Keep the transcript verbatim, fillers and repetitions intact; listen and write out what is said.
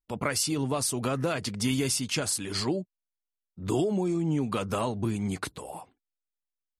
попросил вас угадать, где я сейчас лежу, думаю, не угадал бы никто.